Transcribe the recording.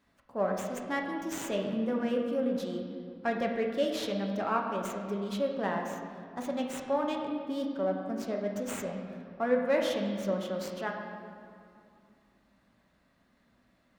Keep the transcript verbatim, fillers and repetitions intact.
Of course, has nothing to say in the way of eulogy or deprecation of the office of the leisure class as an exponent and vehicle of conservatism or reversion in social structure.